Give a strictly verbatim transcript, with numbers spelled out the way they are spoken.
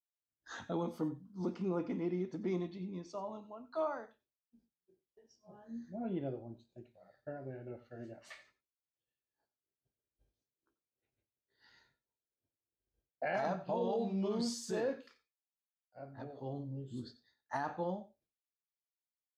I went from looking like an idiot to being a genius all in one card. This one. Well, you know the ones to think about. Apparently, I know fairy enough. Apple Music. Apple Music. Apple